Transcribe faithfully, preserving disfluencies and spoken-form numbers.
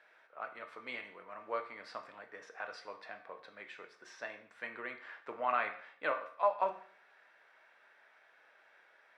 Uh, you know, for me anyway, when I'm working on something like this at a slow tempo, to make sure it's the same fingering, the one I, you know, I'll, I'll